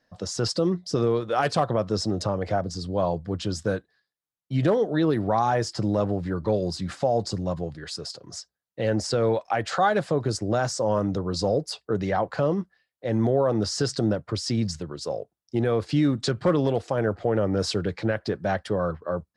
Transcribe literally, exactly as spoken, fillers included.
the system. So the, I talk about this in Atomic Habits as well, which is that you don't really rise to the level of your goals. You fall to the level of your systems. And so I try to focus less on the result or the outcome and more on the system that precedes the result. You know, if you, to put a little finer point on this or to connect it back to our, our